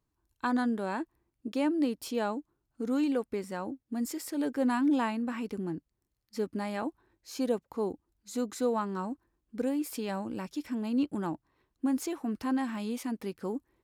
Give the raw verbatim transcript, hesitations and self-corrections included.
आनन्दआ गेम नैथिआव रुय ल'पेजआव मोनसे सोलो गोनां लाइन बाहायदोंमोन, जोबनायाव शिरभखौ जुग्ज'वांआव ब्रै सेआव लाखिखांनायनि उनाव मोनसे हमथानो हायै सान्थ्रिखौ